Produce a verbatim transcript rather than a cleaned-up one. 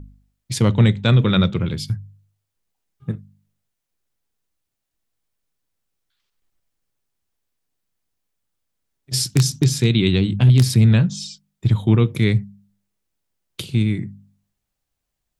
y se va conectando con la naturaleza. Es, es, es seria y hay, hay escenas, te lo juro, que, que